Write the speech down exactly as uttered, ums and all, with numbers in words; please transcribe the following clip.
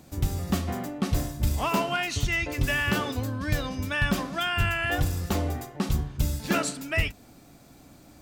Always shaking down the rhythm and the rhyme, just to make